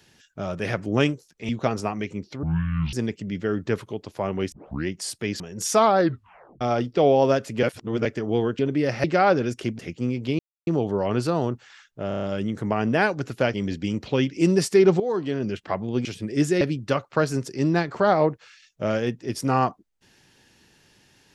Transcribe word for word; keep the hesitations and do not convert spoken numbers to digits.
Uh, they have length, and UConn's not making threes, and it can be very difficult to find ways to create space inside. Uh, you throw all that together, like that Will Rich going to be a head guy that is capable of taking a game over on his own. Uh, and you combine that with the fact the game is being played in the state of Oregon, and there's probably just an is a heavy Duck presence in that crowd. Uh, it, it's not